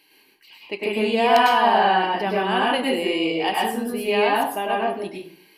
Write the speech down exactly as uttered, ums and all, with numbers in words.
Te quería llamar desde hace unos días para platicar.